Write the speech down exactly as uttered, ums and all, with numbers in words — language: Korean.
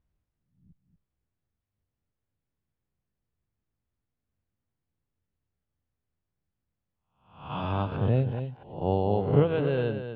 아 그래? 어 그러면은